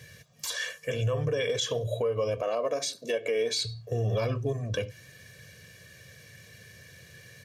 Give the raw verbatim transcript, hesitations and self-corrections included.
El nombre es un juego de palabras ya que es un álbum de